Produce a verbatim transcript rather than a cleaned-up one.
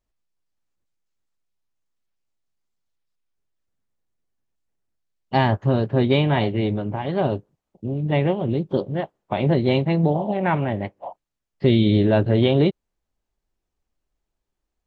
À, thời thời gian này thì mình thấy là cũng đang rất là lý tưởng đó, khoảng thời gian tháng bốn tháng năm này này thì là thời gian lý